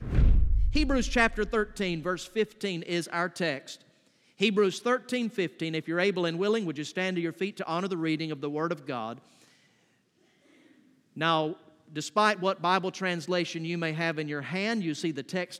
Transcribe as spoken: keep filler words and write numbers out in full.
Hebrews chapter thirteen, verse fifteen is our text. Hebrews thirteen, fifteen. If you're able and willing, would you stand to your feet to honor the reading of the Word of God? Now, despite what Bible translation you may have in your hand, you see the text